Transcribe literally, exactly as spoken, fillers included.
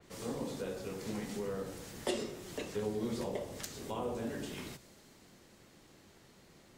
thermostat to the point where they'll lose a lot of energy.